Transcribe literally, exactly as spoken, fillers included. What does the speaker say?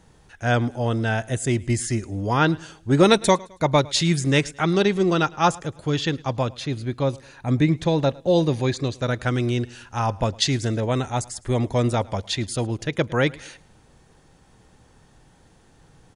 Um, on uh, S A B C one. We're going to talk about Chiefs next. I'm not even going to ask a question about Chiefs because I'm being told that all the voice notes that are coming in are about Chiefs and they want to ask Siphiwe Mkhonza about Chiefs. So we'll take a break.